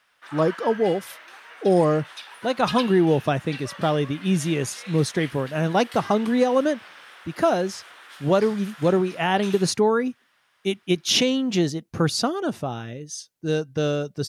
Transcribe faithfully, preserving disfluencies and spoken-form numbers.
like a wolf, or like a hungry wolf, I think is probably the easiest, most straightforward. And I like the hungry element because what are we what are we adding to the story? It it changes, it personifies the the the